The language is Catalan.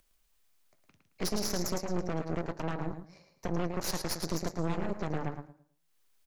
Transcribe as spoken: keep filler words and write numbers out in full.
És llicenciat en literatura catalana, també ha cursat estudis de piano i tenora.